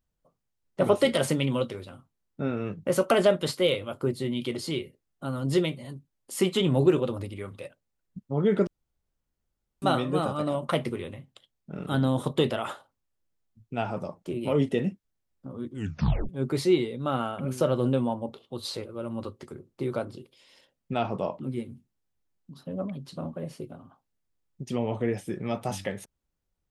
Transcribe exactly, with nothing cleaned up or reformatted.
で、ほっといたら水面に戻ってくるじゃん。うんうん。で、そっからジャンプして、まあ、空中に行けるし、あの、地面、水中に潜ることもできるよ、みたいな。潜ることまあ、まあ、あの、帰ってくるよね。うん、あの、ほっといたら。なるほど。浮いてね。浮くし、まあ、空飛んでもも落ちてから戻ってくるっていう感じ。なるほど。ゲーム。それがまあ一番わかりやすいかな。一番わかりやすい。まあ確かに。